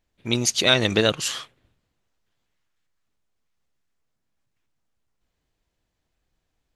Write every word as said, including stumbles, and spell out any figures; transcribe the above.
Minsk aynen Belarus.